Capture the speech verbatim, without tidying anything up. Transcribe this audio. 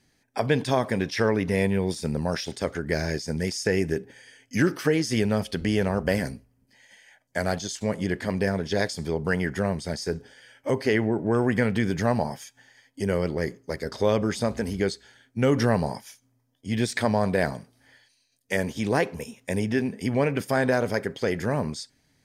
I've been talking to Charlie Daniels and the Marshall Tucker guys, and they say that you're crazy enough to be in our band. And I just want you to come down to Jacksonville, bring your drums. I said, okay, where, where are we going to do the drum off? You know, at like, like a club or something. He goes, no drum off. You just come on down. And he liked me, and he didn't, he wanted to find out if I could play drums.